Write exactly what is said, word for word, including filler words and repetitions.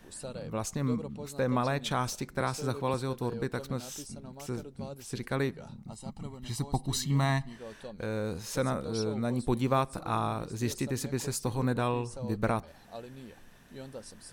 vlastně z té malé části, která se zachovala z jeho tvorby, tak jsme se, si říkali, že se pokusíme se na, na ní podívat a zjistit, jestli by se z toho nedal vybrat